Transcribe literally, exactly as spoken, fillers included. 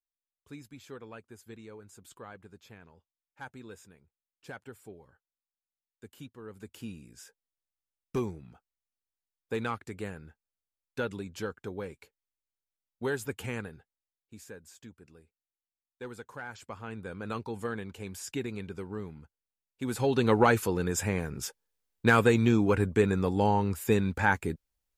Please be sure to like this video and subscribe to the channel. Happy listening. Chapter four. The Keeper of the Keys. Boom. They knocked again. Dudley jerked awake. "Where's the cannon?" he said stupidly. There was a crash behind them, and Uncle Vernon came skidding into the room. He was holding a rifle in his hands. Now they knew what had been in the long, thin package.